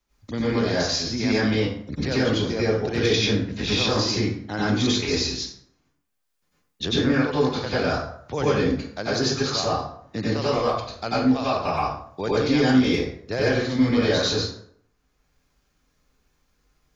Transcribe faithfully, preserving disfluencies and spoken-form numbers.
Memorize D M A in terms of their operation efficiency and use cases. جميع طرق الثلاث polling, الاستقصاء, interrupt, المقاطعة, و D M A, direct memory access.